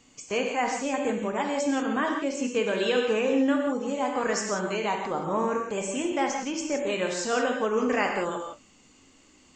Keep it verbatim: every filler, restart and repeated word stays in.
Cejas sea temporal. Es normal que si te dolió que él no pudiera corresponder a tu amor, te sientas triste, pero solo por un rato.